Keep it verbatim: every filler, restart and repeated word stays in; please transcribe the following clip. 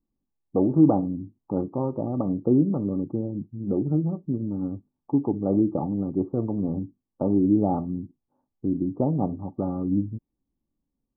đủ thứ bằng, rồi có cả bằng tiếng, bằng đồ này kia, đủ thứ hết, nhưng mà cuối cùng lại đi chọn là chạy xe ôm công nghệ, tại vì đi làm thì bị trái ngành hoặc là